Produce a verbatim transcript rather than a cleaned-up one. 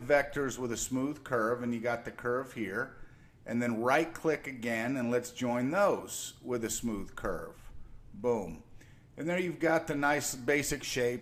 vectors with a smooth curve, and you got the curve here, and then right click again and let's join those with a smooth curve. Boom. And there you've got the nice basic shape